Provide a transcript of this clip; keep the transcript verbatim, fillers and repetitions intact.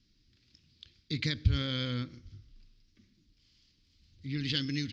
Ik heb, uh, jullie zijn benieuwd